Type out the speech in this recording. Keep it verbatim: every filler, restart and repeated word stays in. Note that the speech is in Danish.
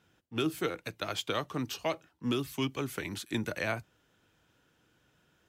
medført, at der er større kontrol med fodboldfans, end der er